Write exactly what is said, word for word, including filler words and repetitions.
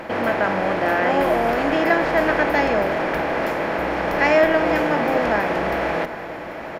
Mata mo, Day. Oo, hindi lang siya nakatayo. Ayaw lang niyang mabuhay.